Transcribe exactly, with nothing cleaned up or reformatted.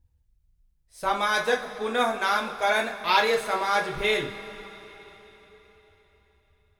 समाजक पुनः नामकरण आर्य समाज भेल।